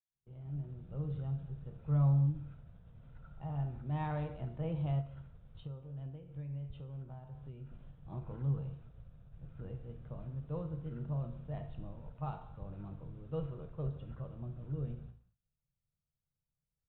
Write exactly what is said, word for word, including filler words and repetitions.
And those youngsters have grown and married, and they had children, and they bring their children by to see Uncle Louis. That's what they call him. But those that didn't call him Satchmo, or Pops called him Uncle Louis. Those who were close to him called him Uncle Louis.